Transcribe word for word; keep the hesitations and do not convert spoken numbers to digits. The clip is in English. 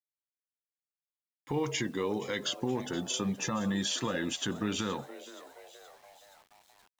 Portugal exported some Chinese slaves to Brazil.